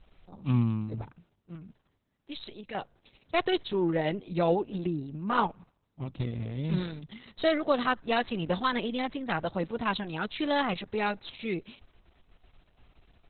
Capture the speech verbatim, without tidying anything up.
嗯，对吧？嗯，第十一个，要对主人有礼貌。OK， 嗯，所以如果他邀请你的话呢，一定要尽早的回复他说你要去了还是不要去。